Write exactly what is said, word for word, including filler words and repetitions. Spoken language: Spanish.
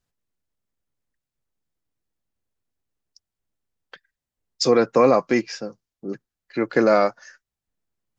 Sobre todo la pizza. Creo que la,